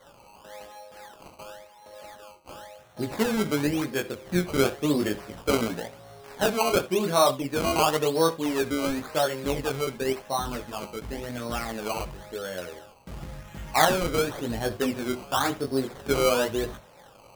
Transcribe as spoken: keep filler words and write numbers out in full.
We truly believe that the future of food is sustainable. Headwater Food Hub is doing a lot of the work we were doing starting neighborhood-based farmers markets in and around the Rochester area. Our innovation has been to responsibly scale this